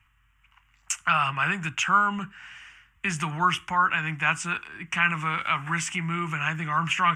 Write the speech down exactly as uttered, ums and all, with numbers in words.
Um, I think the term is the worst part. I think that's a kind of a, a risky move, and I think Armstrong